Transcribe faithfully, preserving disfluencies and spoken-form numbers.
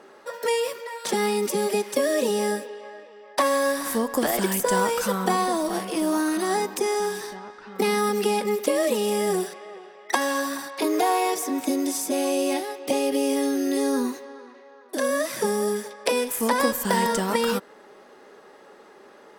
Trying to get through to you, uh, Vocalfy dot com. But it's always about what you wanna do. Now I'm getting through to you, uh, and I have something to say, yeah, baby, who knew? Ooh, it's Vocalfy dot com.